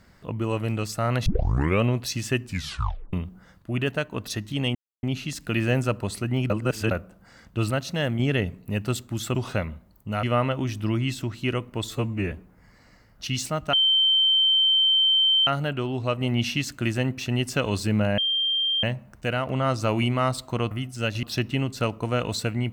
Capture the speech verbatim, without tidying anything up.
Obilovin dosáhne milionu tři sta tisíc. Půjde tak o třetí nejnižší sklizeň za posledních deset let. Do značné míry je to způsob suchem. Nažíváme už druhý suchý rok po sobě. Čísla táhne dolů hlavně nižší sklizeň pšenice ozimé, která u nás zaujímá skoro víc zažít třetinu celkové osevní